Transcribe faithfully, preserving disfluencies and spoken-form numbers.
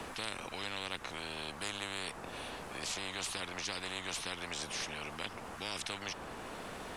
Oyun olarak e, belli bir şeyi gösterdi, mücadeleyi gösterdiğimizi düşünüyorum ben. Bu hafta